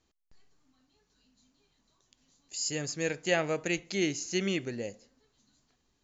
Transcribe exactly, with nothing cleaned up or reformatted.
всем смертям вопреки из семи блядь